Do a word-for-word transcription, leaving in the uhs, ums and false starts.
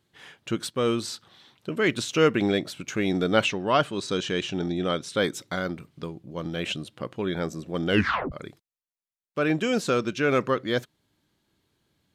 to expose the very disturbing links between the National Rifle Association in the United States and the One Nation's, Pauline Hanson's One Nation Party. But in doing so, the journal broke the ethics